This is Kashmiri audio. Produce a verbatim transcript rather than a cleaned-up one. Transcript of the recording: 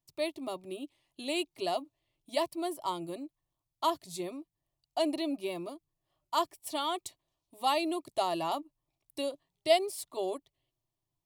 پٮ۪ٹھ مبنی لیک کلب، یتھ منٛز آنگن، اکھ جم، أنٛدرِم گیمہٕ، اکھ ژھرانٛٹھ واینُک تالاب، تہٕ ٹینس کورٹ۔